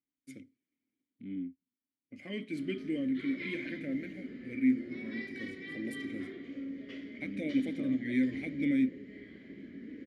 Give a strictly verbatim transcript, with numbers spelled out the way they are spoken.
امم فتحاول تثبت له يعني كده اي حاجه تعملها وري له انا عملت كذا خلصت كذا، حتى لو لفتره معينه لحد ما